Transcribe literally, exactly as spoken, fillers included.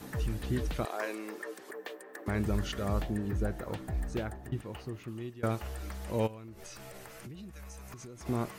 Aktivitätsverein gemeinsam starten. Ihr seid auch sehr aktiv auf Social Media und mich interessiert es erstmal,